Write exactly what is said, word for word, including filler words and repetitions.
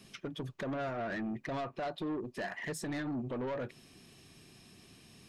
مشكلته في الكاميرا، ان الكاميرا بتاعته تحس ان هي مبلوره